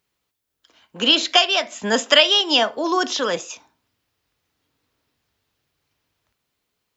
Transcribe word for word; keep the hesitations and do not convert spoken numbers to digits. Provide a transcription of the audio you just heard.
Гришковец, настроение улучшилось.